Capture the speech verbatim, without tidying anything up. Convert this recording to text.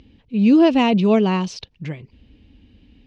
You have had your last drink.